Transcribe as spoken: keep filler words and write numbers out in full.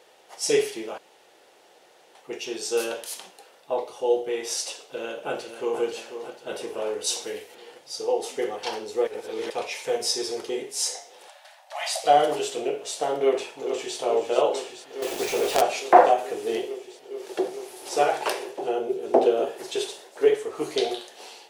safety line, which is uh, alcohol-based uh, anti-COVID, antivirus spray. So I'll spray my hands regularly, touch fences and gates. Waistband, just a standard military-style belt, which I've attached to the back of the sack, and, and uh, it's just great for hooking